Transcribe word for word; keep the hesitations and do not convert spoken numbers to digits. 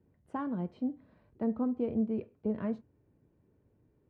Zahnrädchen, dann kommt ihr in die, den Einstellungen